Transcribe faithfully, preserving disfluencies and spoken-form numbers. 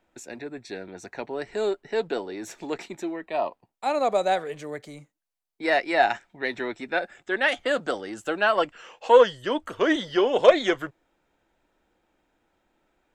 enter the gym as a couple of hill hillbillies looking to work out. I don't know about that, Ranger Wiki. Yeah, yeah, Ranger Wiki. That they're not hillbillies. They're not like, hi yo, hi yo, hi everybody.